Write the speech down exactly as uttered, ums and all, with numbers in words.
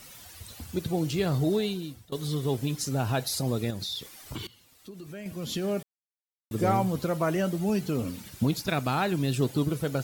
Muito bom dia, Rui, todos os ouvintes da Rádio São Lourenço. Tudo bem com o senhor? Tudo Calmo, bem. Trabalhando muito? Muito trabalho, o mês de outubro foi